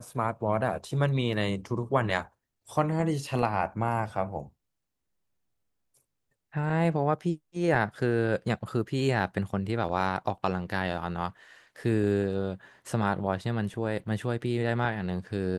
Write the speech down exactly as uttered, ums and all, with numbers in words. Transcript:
สมาร์ทวอทอะที่มันมีในทุกๆวันเนี่ยค่อนข้างที่ฉลาดมากครับผมใช่เพราะว่าพี่อ่ะคืออย่างคือพี่อ่ะเป็นคนที่แบบว่าออกกำลังกายอยู่แล้วเนาะคือสมาร์ทวอทช์เนี่ยมันช่วยมันช่วยพี่ได้มากอย่างหนึ่งคือ